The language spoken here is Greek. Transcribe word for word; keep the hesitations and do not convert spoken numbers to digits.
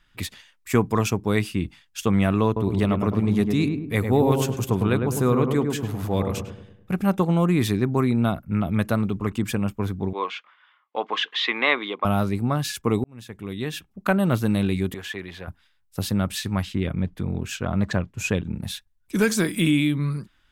ποιο πρόσωπο έχει στο μυαλό του για να προτείνει. Γιατί εγώ, όπως το βλέπω, θεωρώ ότι ο ψηφοφόρος πρέπει να το γνωρίζει. Δεν μπορεί να, να, μετά να του προκύψει ένας πρωθυπουργός, όπως συνέβη για παράδειγμα στις προηγούμενες εκλογές, που κανένας δεν έλεγε ότι ο ΣΥΡΙΖΑ θα συνάψει συμμαχία με τους ανεξάρτητους Έλληνες. Κοιτάξτε, η,